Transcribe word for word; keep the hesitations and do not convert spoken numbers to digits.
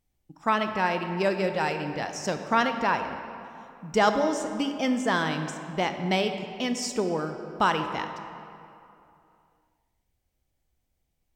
chronic dieting, yo-yo dieting does. So chronic dieting doubles the enzymes that make and store body fat.